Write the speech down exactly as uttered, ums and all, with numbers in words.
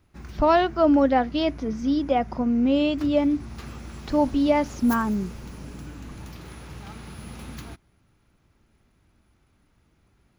Folge moderierte sie der Comedian Tobias Mann.